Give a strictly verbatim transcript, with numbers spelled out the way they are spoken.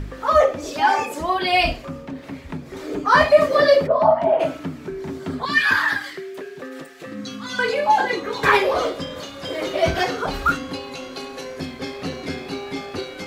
Oh, jeez! No, rolling! I didn't want to go in! Ah! Oh, you want to go in!